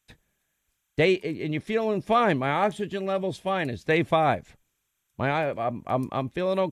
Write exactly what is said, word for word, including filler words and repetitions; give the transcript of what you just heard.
Day, and you're feeling fine. My oxygen level's fine. It's day five. My, I'm, I'm, I'm feeling